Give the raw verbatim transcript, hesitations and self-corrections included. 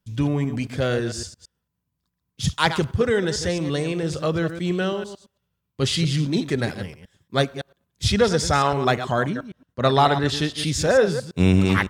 doing because I could put her in the same lane as other females, but she's unique in that lane. Like, she doesn't sound like Cardi, but a lot of the shit she says, mm-hmm. I,